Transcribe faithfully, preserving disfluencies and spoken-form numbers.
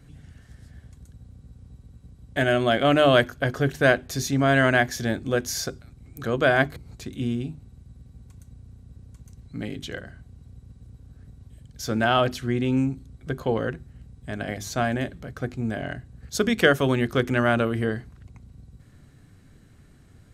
And then I'm like, oh no, I, I clicked that to C minor on accident. Let's go back to E major. So now it's reading the chord, and I assign it by clicking there. So be careful when you're clicking around over here.